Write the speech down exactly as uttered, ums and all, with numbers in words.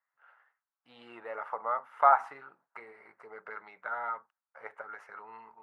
y de la forma fácil que, que me permita establecer un,